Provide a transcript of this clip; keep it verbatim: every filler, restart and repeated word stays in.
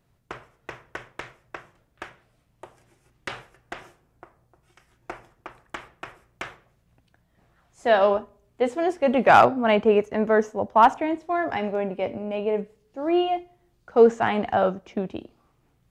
So this one is good to go. When I take its inverse Laplace transform, I'm going to get negative three cosine of two t.